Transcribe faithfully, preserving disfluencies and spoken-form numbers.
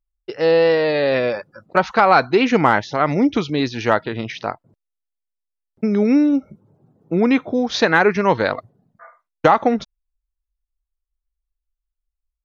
é, para ficar lá desde março, há muitos meses já que a gente está, em um único cenário de novela. Já com